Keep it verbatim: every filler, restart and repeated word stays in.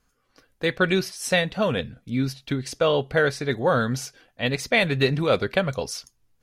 They produced santonin, used to expel parasitic worms, and expanded it into other chemicals.